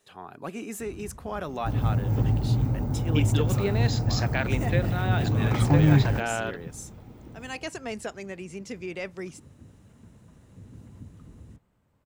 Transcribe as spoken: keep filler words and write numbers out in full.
time. Like he's a, he's quite a light-hearted Onikishi until he's luego tienes sacar linterna, esconder linterna, sacar. I mean, I guess it means something that he's interviewed every